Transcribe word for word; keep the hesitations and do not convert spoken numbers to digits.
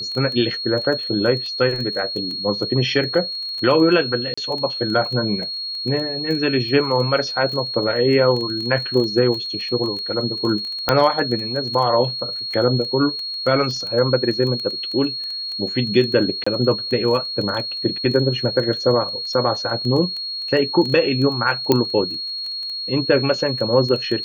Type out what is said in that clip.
بس انا الاختلافات في اللايف ستايل بتاعت الموظفين الشركه، اللي هو بيقول لك بنلاقي صعوبه في اللي احنا ن- ن- ننزل الجيم ونمارس حياتنا الطبيعيه وناكله ازاي وسط الشغل والكلام ده كله. انا واحد من الناس بعرف اوفق في الكلام ده كله. فعلا الصحيان بدري زي ما انت بتقول مفيد جدا للكلام ده، وبتلاقي وقت معاك كتير جدا، انت مش محتاج غير سبع سبع ساعات نوم، تلاقي كو- باقي اليوم معاك كله فاضي. انت مثلا كموظف شركه